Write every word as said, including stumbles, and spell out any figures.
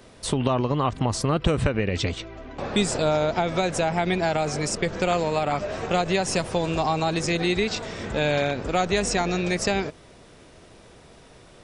məhsuldarlığın artmasına töhfə verəcək. Biz ə, əvvəlcə həmin ərazini spektral olaraq radiasiya fonunu analiz edirik. Ə, radiasiyanın neçə